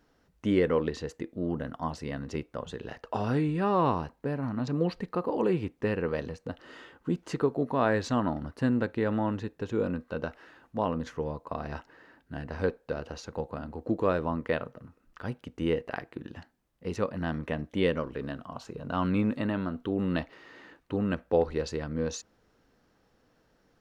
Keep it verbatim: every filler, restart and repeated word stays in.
tiedollisesti uuden asian, niin sitten on silleen, että ai jaa, että perhana se mustikka olikin terveellistä. Vitsikö kukaan ei sanonut. Sen takia mä oon sitten syönyt tätä valmisruokaa ja näitä höttöä tässä koko ajan, kun kukaan ei vaan kertonut. Kaikki tietää kyllä. Ei se ole enää mikään tiedollinen asia. Tämä on niin enemmän tunne, tunnepohjaisia myös.